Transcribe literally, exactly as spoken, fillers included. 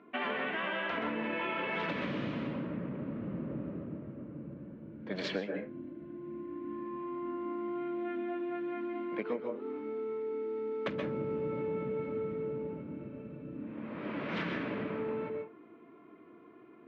तेजस्विनी, देखो